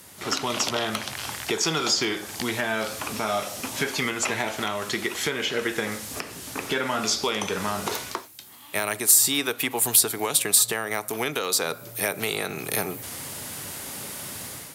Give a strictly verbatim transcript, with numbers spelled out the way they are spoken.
Because once Van gets into the suit, we have about fifteen minutes to half an hour to get finish everything, get him on display, and get him on. And I could see the people from Pacific Western staring out the windows at, at me, and, and